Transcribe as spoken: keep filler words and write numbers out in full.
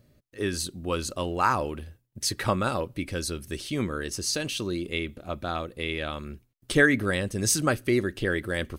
is was allowed to come out because of the humor. It's essentially a about a um, Cary Grant, and this is my favorite Cary Grant